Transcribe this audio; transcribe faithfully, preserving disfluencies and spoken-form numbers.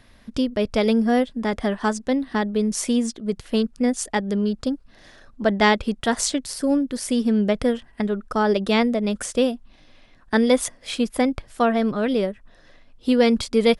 by telling her that her husband had been seized with faintness at the meeting, but that he trusted soon to see him better and would call again the next day. Unless she sent for him earlier, he went direct